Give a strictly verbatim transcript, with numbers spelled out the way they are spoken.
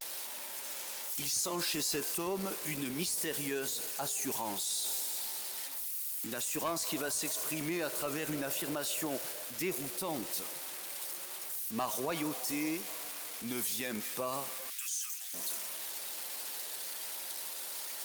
Il sent chez cet homme une mystérieuse assurance. Une assurance qui va s'exprimer à travers une affirmation déroutante. Ma royauté ne vient pas de ce monde.